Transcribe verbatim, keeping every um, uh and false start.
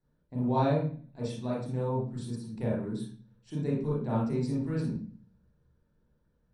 And why, I should like to know, persisted Cadmus, should they put Dantes in prison?